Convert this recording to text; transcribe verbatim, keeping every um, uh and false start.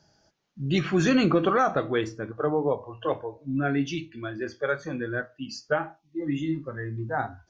Diffusione incontrollata questa, che provocò purtroppo una legittima esasperazione dell'artista di origini palermitane.